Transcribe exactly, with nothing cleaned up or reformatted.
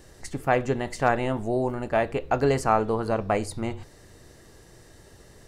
sixty five जो next आ रहे हैं वो उन्होंने कहा है कि अगले साल दो हज़ार बाईस में